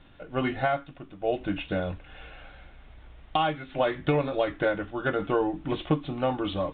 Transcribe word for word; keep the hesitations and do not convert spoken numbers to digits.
really have to put the voltage down. I just like doing it like that. If we're going to throw, let's put some numbers up.